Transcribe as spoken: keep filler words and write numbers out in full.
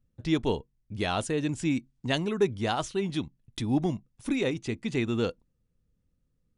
മാറ്റിയപ്പോ gas agency ഞങ്ങളുടെ gas റേഞ്ചും ട്യൂബും free ആയി check ചെയ്തത്.